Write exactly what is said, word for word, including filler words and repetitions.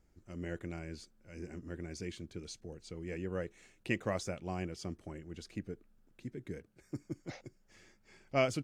Americanize uh, Americanization to the sport. So yeah, you're right. Can't cross that line at some point. We just keep it keep it good. uh, so